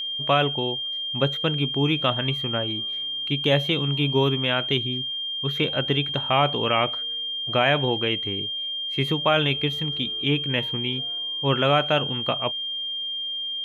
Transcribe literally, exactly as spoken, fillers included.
गोपाल को बचपन की पूरी कहानी सुनाई कि कैसे उनकी गोद में आते ही उसके अतिरिक्त हाथ और आँख गायब हो गए थे। शिशुपाल ने कृष्ण की एक न सुनी और लगातार उनका